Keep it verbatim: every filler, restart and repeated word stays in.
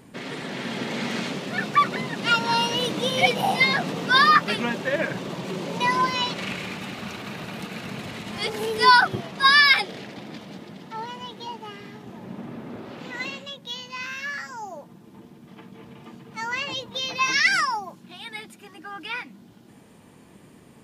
It's right there. No, I... It's so fun! I want to get out. I want to get out. I want to get out. Hannah, it's going to go again.